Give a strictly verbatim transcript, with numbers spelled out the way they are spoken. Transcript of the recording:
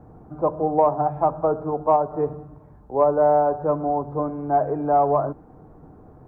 اتقوا الله حق تقاته ولا تموتن إلا وأنتم